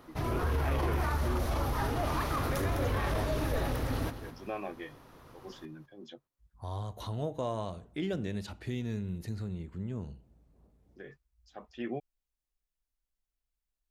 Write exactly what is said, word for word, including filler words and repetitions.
무난하게 먹을 수 있는 편이죠. 아, 광어가 일 년 내내 잡혀있는 생선이군요. 네, 잡히고